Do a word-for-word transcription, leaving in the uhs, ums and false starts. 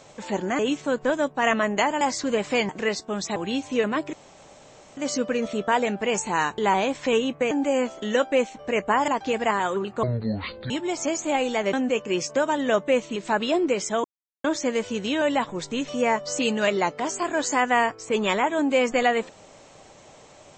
Fernández hizo todo para mandar a la su defensa, responsable Mauricio Macri de su principal empresa, la F I Fernández López, prepara la quiebra a Combustibles S A y la de donde Cristóbal López y Fabián de Sousa. No se decidió en la justicia, sino en la Casa Rosada, señalaron desde la defensa.